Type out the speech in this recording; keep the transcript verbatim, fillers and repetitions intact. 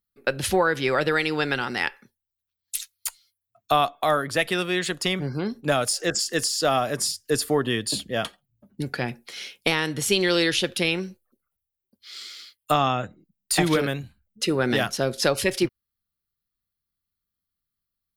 the four of you, are there any women on that? Uh, our executive leadership team? Mm-hmm. No, it's it's it's uh, it's it's four dudes. Yeah. Okay. And the senior leadership team? Uh, two After, women. Two women. Yeah. So so fifty.